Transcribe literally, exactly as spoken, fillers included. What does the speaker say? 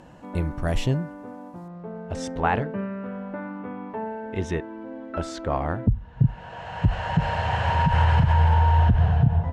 Impression? A splatter? Is it a scar?